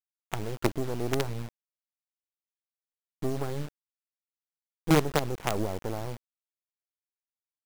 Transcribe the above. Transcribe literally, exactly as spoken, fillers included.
อ่านหนังสือกันในเรื่องรู้ไหมเรื่องการไปข่าวใหญ่ไปแล้ว